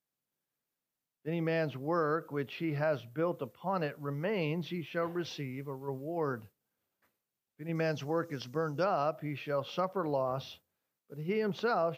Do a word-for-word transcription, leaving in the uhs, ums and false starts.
If any man's work which he has built upon it remains, he shall receive a reward. If any man's work is burned up, he shall suffer loss, but he himself